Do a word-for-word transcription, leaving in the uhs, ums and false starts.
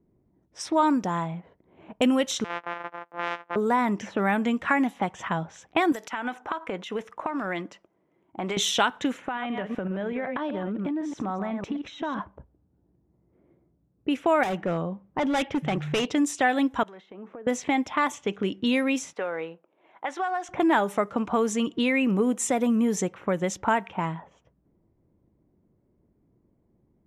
Swan Dive, in which land surrounding Carnifex House and the town of Pockage with Cormorant, and is shocked to find a familiar item in a small antique shop. Before I go, I'd like to thank Phaeton Starling Publishing for this fantastically eerie story, as well as Cannell for composing eerie mood-setting music for this podcast.